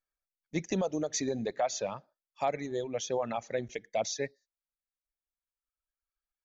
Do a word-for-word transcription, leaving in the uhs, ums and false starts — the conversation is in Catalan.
Víctima d'un accident de caça, Harry veu la seva nafra infectar-se